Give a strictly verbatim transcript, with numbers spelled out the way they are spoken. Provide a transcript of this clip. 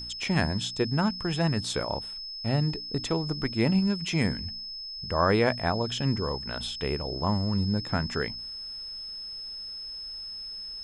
chance did not present itself, and until the beginning of June, Darya Alexandrovna stayed alone in the country.